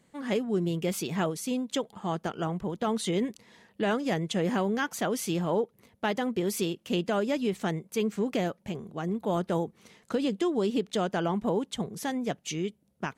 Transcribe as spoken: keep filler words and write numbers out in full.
喺會面嘅時候先祝賀特朗普當選，兩人隨後握手示好。拜登表示期待一月份政府嘅平穩過渡，佢亦都會協助特朗普重新入主白